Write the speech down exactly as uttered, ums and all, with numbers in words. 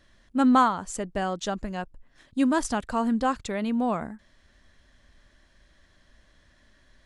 "Mamma," said Belle, jumping up, "you must not call him doctor any more."